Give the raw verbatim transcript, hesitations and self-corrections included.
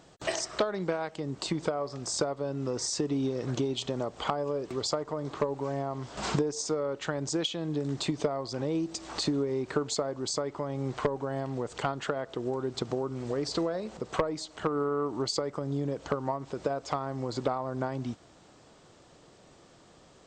Starting back in two thousand seven, the city engaged in a pilot recycling program. This uh, transitioned in two thousand eight to a curbside recycling program with contract awarded to Borden Waste-Away. The price per recycling unit per month at that time was one dollar ninety.